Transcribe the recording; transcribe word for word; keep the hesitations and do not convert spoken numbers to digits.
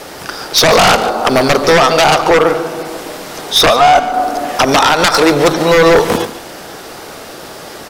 Sholat sama mertua nggak akur, sholat sama anak ribut melulu,